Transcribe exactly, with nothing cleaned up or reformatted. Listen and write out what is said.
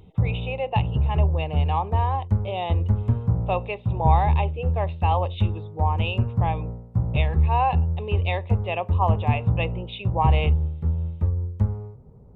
appreciated that he kind of went in on that and focused more. I think Garcelle, what she was wanting from Erica, I mean, Erica did apologize, but I think she wanted